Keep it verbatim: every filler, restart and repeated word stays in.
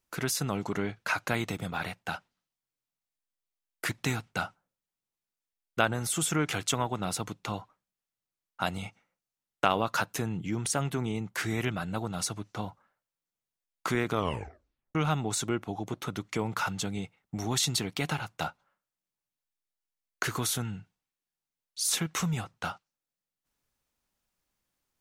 그를 쓴 얼굴을 가까이 대며 말했다. 그때였다. 나는 수술을 결정하고 나서부터, 아니, 나와 같은 유음 쌍둥이인 그 애를 만나고 나서부터 그 애가 술을 한 모습을 보고부터 느껴온 감정이 무엇인지를 깨달았다. 그것은 슬픔이었다.